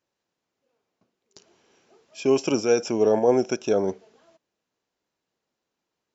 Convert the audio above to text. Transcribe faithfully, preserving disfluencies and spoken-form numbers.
сестры зайцевы романы татьяны